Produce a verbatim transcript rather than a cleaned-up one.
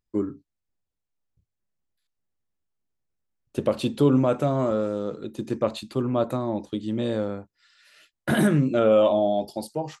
Cool. T'es parti tôt le matin, euh, t'étais parti tôt le matin, entre guillemets, euh, euh, en transport,